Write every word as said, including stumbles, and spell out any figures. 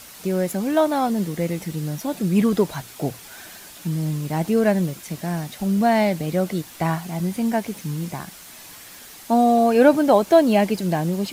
라디오에서 흘러나오는 노래를 들으면서 좀 위로도 받고, 저는 이 라디오라는 매체가 정말 매력이 있다라는 생각이 듭니다. 어, 여러분도 어떤 이야기 좀 나누고 싶으세요?